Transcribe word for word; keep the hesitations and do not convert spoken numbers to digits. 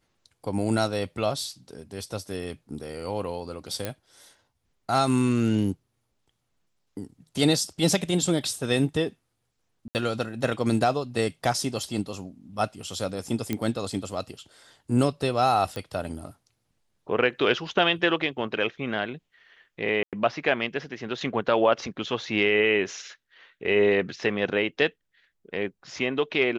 como una de Plus, de, de estas de, de oro o de lo que sea. Am, tienes, piensa que tienes un excedente de lo de, de recomendado de casi doscientos vatios, o sea, de ciento cincuenta a doscientos vatios. No te va a afectar en nada. Correcto, es justamente lo que encontré al final. Eh, básicamente setecientos cincuenta watts, incluso si es eh, semi-rated, eh, siendo que